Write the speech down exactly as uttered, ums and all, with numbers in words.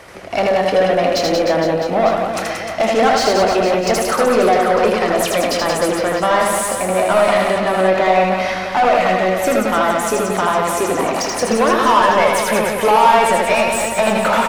And then if you're in a mansion, you're going to need more. If you're not sure what you need, just call your local e-commerce franchisee for advice, and their oh eight hundred number again, oh eight hundred, seven five seven five seven eight. So if you want to hire that's for flies and ants and